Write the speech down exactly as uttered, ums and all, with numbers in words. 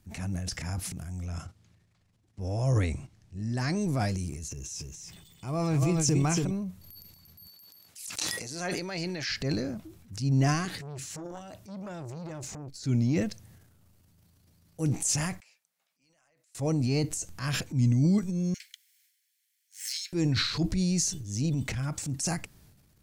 kann als Karpfenangler. Boring. Langweilig ist es. Aber was willst du machen? Es ist halt immerhin eine Stelle, die nach wie vor immer wieder funktioniert. Und zack, innerhalb von jetzt acht Minuten, sieben Schuppis, sieben Karpfen, zack,